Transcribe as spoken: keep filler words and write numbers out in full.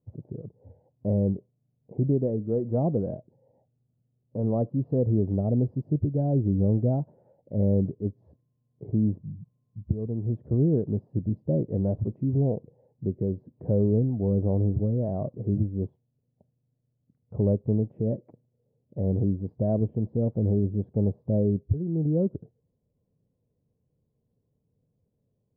the field. And he did a great job of that. And like you said, he is not a Mississippi guy. He's a young guy. And it's he's building his career at Mississippi State, and that's what you want, because Cohen was on his way out. He was just collecting a check, and he's established himself, and he was just going to stay pretty mediocre.